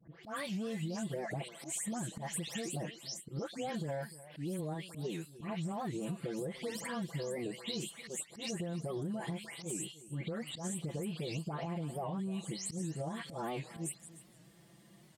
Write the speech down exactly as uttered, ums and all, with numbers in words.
Five years younger, smart as a treatment. Look younger, you like you. Add volume for lifting contour in the cheeks with Juvederm Voluma X C. Reverse scientific aging by adding volume to smooth laugh lines.